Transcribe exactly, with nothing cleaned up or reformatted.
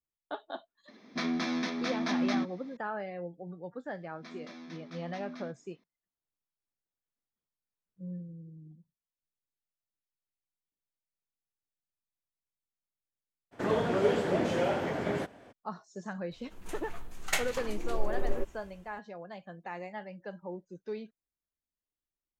一样啊，一样，我不知道诶，我我我不是很了解你你的那个科系。嗯，哦，时常回去。我都跟你说，我那边是森林大学，我那里可能待在那边跟猴子对